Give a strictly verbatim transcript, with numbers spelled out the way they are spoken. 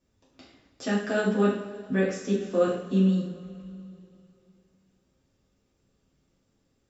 Chaka bought breadsticks for Emmy.